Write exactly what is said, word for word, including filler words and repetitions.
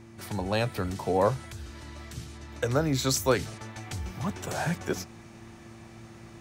from a Lantern Corps. And then he's just like, what the heck? This